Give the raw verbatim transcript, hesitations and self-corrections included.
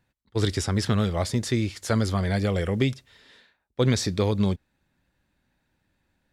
pozrite sa, my sme noví vlastníci, chceme s vami naďalej robiť, poďme si dohodnúť